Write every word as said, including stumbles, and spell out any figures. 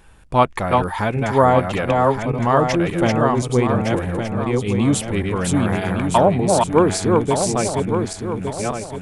Potgieter hadn't arrived yet, but Marjorie Fenner was waiting for him. A newspaper in her hand almost burst with excitement.